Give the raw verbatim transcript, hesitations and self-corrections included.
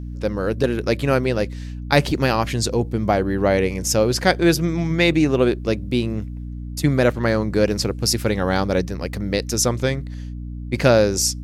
them or like, you know what I mean? Like I keep my options open by rewriting. And so it was kind of, it was maybe a little bit like being too meta for my own good and sort of pussyfooting around that I didn't like commit to something because